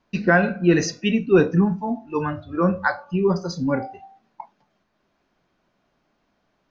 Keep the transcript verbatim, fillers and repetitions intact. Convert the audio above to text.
musical y el espíritu de triunfo lo mantuvieron activo hasta su muerte.